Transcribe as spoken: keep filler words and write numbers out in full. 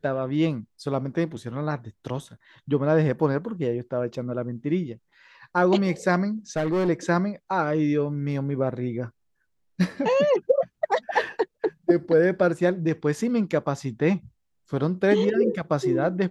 estaba bien, solamente me pusieron las destrozas. Yo me la dejé poner porque ya yo estaba echando la mentirilla. Hago mi examen, salgo del examen, ay Dios mío, mi barriga. Después de parcial, después sí me incapacité. Fueron tres días de incapacidad de-